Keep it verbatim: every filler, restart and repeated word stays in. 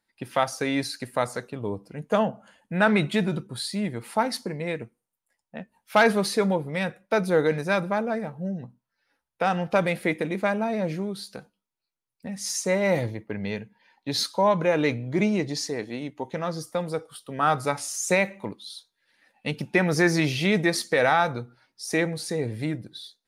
que faça isso, que faça aquilo outro. Então, na medida do possível, faz primeiro. Né? Faz você o movimento. Está desorganizado? Vai lá e arruma. Tá? Não está bem feito ali? Vai lá e ajusta. Né? Serve primeiro. Descobre a alegria de servir, porque nós estamos acostumados há séculos em que temos exigido e esperado sermos servidos.